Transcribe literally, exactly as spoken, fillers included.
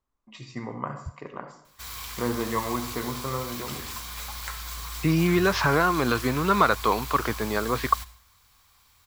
muchísimo más que las, las de John Wick. ¿Te gustan las de John Wick? Sí, vi la saga, me las vi en una maratón porque tenía algo así